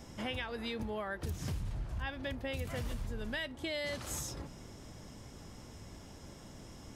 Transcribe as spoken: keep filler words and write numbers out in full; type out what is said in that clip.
hang out with you more because I haven't been paying attention to the med kits.